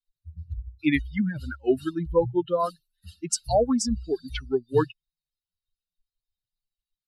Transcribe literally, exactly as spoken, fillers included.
And if you have an overly vocal dog, it's always important to reward